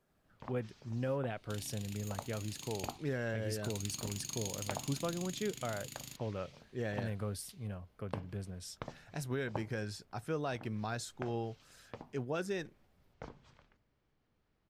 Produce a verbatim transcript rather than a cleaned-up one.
would know that person and be like, yo, he's cool. Yeah, like, he's yeah. cool, he's cool, he's cool. And like, who's fucking with you? All right, hold up. Yeah, and yeah. then goes, you know, go do the business. That's weird because I feel like in my school, it wasn't